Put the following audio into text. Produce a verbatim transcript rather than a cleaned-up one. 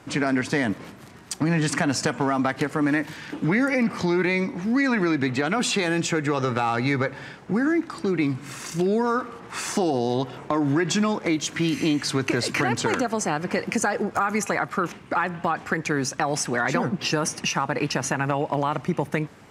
want you to understand. I'm gonna just kind of step around back here for a minute. We're including really, really big deal. I know Shannon showed you all the value, but we're including four full original H P inks with can, this printer. Can I play devil's advocate? Because I obviously I I've bought printers elsewhere. Sure. I don't just shop at H S N. I know a lot of people think